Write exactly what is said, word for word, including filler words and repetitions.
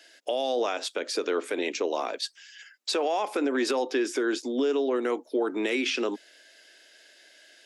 all aspects of their financial lives. So often the result is there's little or no coordination